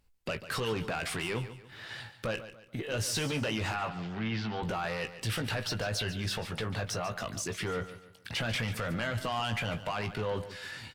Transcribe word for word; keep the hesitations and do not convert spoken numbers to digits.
like clearly bad for you. But assuming that you have reasonable diet, different types of diets are useful for different types of outcomes. If you're trying to train for a marathon, trying to bodybuild,